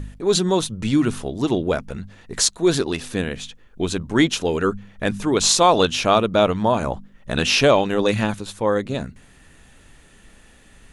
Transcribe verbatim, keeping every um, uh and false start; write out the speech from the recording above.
It was a most beautiful little weapon, exquisitely finished. It was a breech loader and threw a solid shot about a mile, and a shell nearly half as far again.